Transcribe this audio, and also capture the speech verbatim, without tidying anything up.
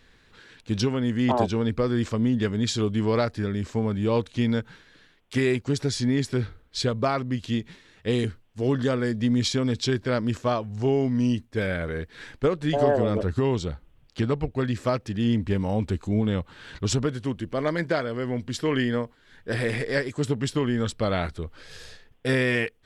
che giovani vite, oh. giovani padri di famiglia venissero divorati dal linfoma di Hodgkin, che questa sinistra si abbarbichi e voglia le dimissioni eccetera, mi fa vomitare. Però ti dico eh. anche un'altra cosa, che dopo quelli fatti lì in Piemonte, Cuneo, lo sapete tutti, il parlamentare aveva un pistolino e, e questo pistolino ha sparato. E